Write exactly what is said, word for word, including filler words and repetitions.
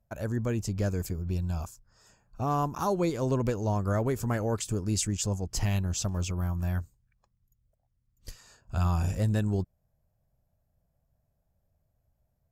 everybody together if it would be enough. Um, I'll wait a little bit longer. I'll wait for my orcs to at least reach level ten or somewhere around there. Uh, and then we'll